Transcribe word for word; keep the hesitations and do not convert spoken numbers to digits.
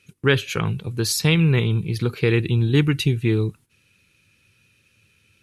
restaurant of the same name is located in Libertyville.